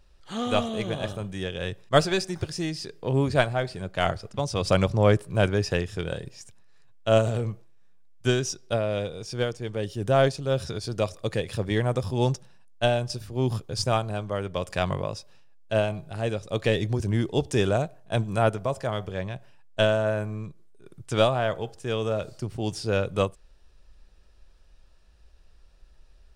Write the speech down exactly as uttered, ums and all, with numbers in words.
Ik dacht, ik ben echt aan diarree. Maar ze wist niet precies hoe zijn huis in elkaar zat. Want ze was daar nog nooit naar de wc geweest. Um, dus uh, ze werd weer een beetje duizelig. Ze dacht, oké, okay, ik ga weer naar de grond. En ze vroeg snel aan hem waar de badkamer was. En hij dacht, oké, okay, ik moet er nu optillen en naar de badkamer brengen. En terwijl hij haar optilde, toen voelde ze dat